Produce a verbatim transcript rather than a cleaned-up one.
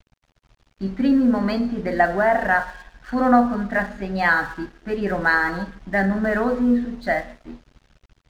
I primi momenti della guerra furono contrassegnati, per i Romani, da numerosi insuccessi.